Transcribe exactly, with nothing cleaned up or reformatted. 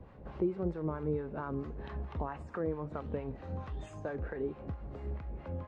These ones remind me of um, ice cream or something. So pretty.